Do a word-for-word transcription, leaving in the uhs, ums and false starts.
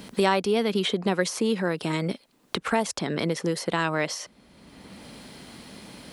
The idea that he should never see her again depressed him in his lucid hours.